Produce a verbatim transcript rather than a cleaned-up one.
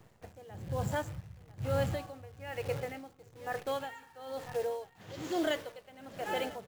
de las cosas. Yo estoy convencida de que tenemos que sumar todas y todos, pero es un reto que tenemos que hacer en conjunto.